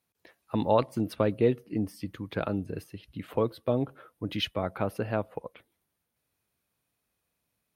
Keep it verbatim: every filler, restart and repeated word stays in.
Am Ort sind zwei Geldinstitute ansässig, die Volksbank und die Sparkasse Herford.